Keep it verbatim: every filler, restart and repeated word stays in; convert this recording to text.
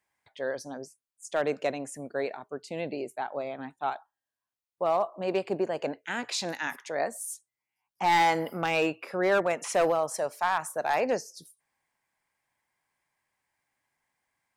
actors, and I was started getting some great opportunities that way. And I thought, well, maybe I could be like an action actress. And my career went so well so fast that I just